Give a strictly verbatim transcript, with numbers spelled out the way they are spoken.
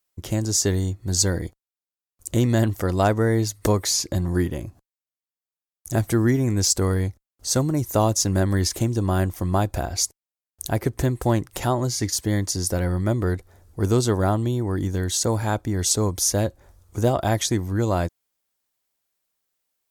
in Kansas City, Missouri. Amen for libraries, books, and reading. After reading this story, so many thoughts and memories came to mind from my past. I could pinpoint countless experiences that I remembered where those around me were either so happy or so upset without actually realizing